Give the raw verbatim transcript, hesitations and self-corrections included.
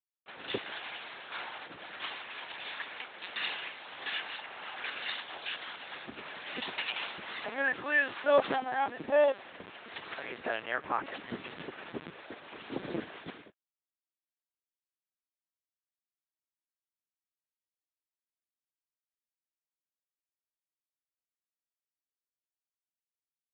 I'm going to clear the snow from around his head. Oh, he's got an air pocket.